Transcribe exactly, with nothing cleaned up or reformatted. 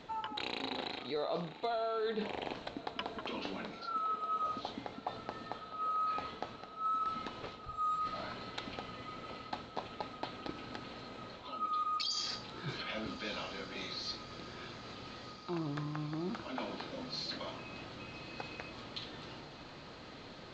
You're a bird. Don't do anything. Haven't been on your knees. Aww. I know what you want as well.